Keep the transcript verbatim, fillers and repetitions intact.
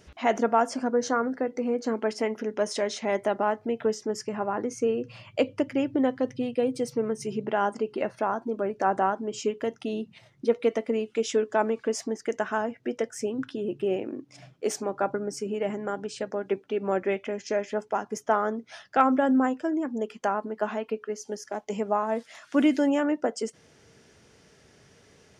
हैदराबाद से खबर शामिल करते हैं, जहां पर सेंट फिलिप्स चर्च हैदराबाद में क्रिसमस के हवाले से एक तकरीब मुनक्कद की गई, जिसमें मसीही बरादरी के अफराद ने बड़ी तादाद में शिरकत की, जबकि तकरीब के शुरका में क्रिसमस के तोहफ़े भी तकसीम किए गए। इस मौका पर मसीही रहनुमा, बिशप और deputy moderator church of Pakistan Kamran Michael ने अपने खिताब में कहा है कि क्रिसमस का त्यौहार पूरी दुनिया में पच्चीस